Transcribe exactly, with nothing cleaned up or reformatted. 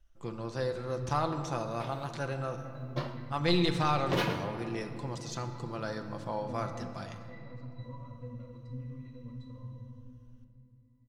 og þeir eru að tala um það að hann ætlar að reyna að hann vilji fara núna og vilji komast að samkomulagi um að fá að fara til bæinn.